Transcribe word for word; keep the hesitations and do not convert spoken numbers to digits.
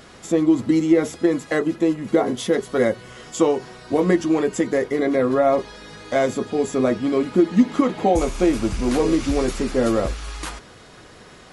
singles, B D S spins, everything. You've gotten checks for that. So what made you want to take that internet route as opposed to, like, you know, you could you could call in favors, but what made you want to take that route?